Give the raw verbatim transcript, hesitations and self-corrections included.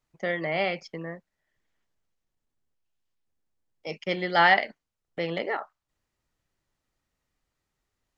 internet, né? Aquele lá é bem legal.